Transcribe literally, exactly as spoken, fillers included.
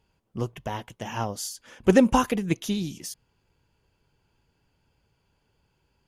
looked back at the house, but then pocketed the keys.